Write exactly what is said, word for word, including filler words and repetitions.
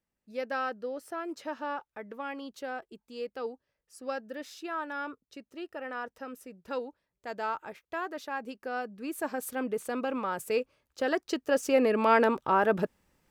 यदा दोसान्झः अड्वाणी च इत्येतौ स्वदृश्यानां चित्रीकरणार्थं सिद्धौ, तदा अष्टादशाधिक द्विसहस्रं डिसेम्बर् मासे चलच्चित्रस्य निर्माणम् आरभत।